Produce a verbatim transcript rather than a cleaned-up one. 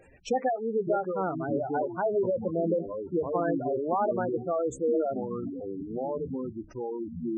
check out Weezer dot com. I, I highly recommend it. You'll find a lot of my guitars there. A lot of my guitars there.